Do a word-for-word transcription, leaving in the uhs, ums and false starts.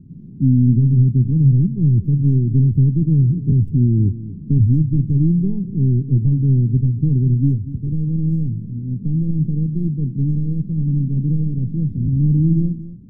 y donde nos encontramos ahora mismo en el stand de, de Lanzarote con, con su presidente del Cabildo, eh, Osvaldo Betancor. Buenos días. ¿Qué tal? Buenos días. En el stand de Lanzarote y por primera vez con la nomenclatura de la graciosa. Es un orgullo